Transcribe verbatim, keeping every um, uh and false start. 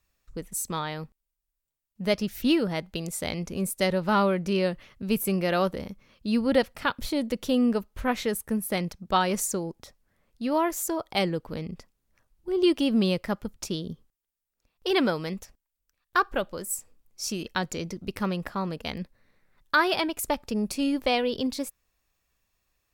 with a smile, that if you had been sent instead of our dear Witzingerode, you would have captured the King of Prussia's consent by assault. You are so eloquent. Will you give me a cup of tea?" "In a moment. Apropos," she added, becoming calm again, "I am expecting two very interesting..."